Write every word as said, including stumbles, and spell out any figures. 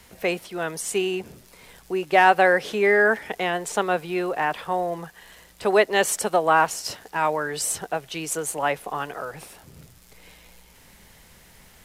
Faith U M C. We gather here, and some of you at home, to witness to the last hours of Jesus' life on earth.